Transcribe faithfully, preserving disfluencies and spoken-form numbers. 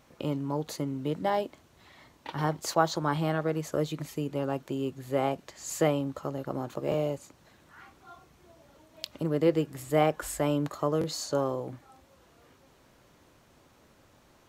in Molten Midnight. I have swatched on my hand already, so as you can see, they're like the exact same color. Come on, focus. Anyway, they're the exact same colors, so